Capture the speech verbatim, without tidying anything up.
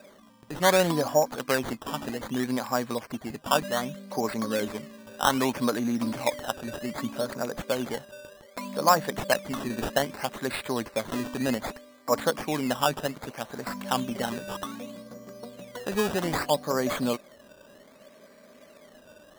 is not only the hot abrasive catalyst moving at high velocity through the pipeline, causing erosion, and ultimately leading to hot catalyst leaks and personnel exposure, the life expectancy of the spent catalyst storage vessel is diminished, by trips holding the high temperature catalyst can be damaged. There's also this operational